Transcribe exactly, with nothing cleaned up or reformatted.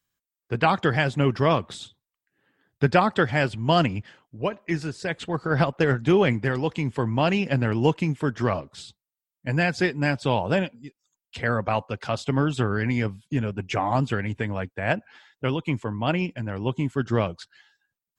The doctor has no drugs. The doctor has money. What is a sex worker out there doing? They're looking for money and they're looking for drugs. And that's it and that's all. They don't care about the customers or any of, you know, the Johns or anything like that. They're looking for money and they're looking for drugs.